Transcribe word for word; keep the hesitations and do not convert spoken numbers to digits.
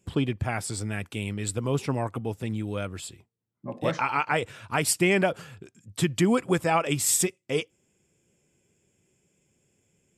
completed passes in that game is the most remarkable thing you will ever see. No question. I, I, I stand up to do it without a, a